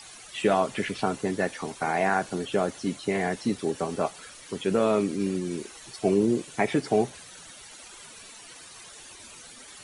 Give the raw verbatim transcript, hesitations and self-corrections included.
需要就是上天在惩罚呀，可能需要祭天呀、祭祖等等。我觉得，嗯，从还是从